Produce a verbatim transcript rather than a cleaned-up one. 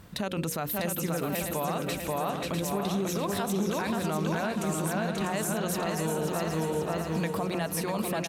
hat und das war Festival und Sport, Sport und es wurde hier so krass gut angenommen, ne? Dieses Metallste, das war so, das war so eine Kombination von